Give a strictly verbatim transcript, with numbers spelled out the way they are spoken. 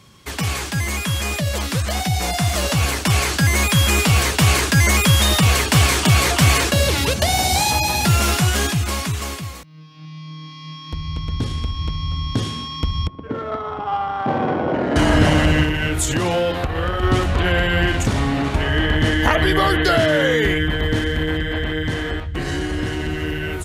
It's your birthday today. Happy birthday!